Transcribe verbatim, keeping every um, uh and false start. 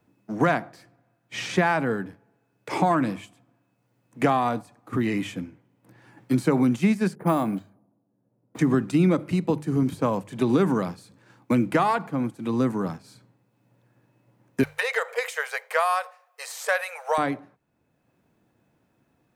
wrecked, shattered, tarnished God's creation. And so when Jesus comes to redeem a people to himself, to deliver us, when God comes to deliver us, the bigger picture is that God is setting right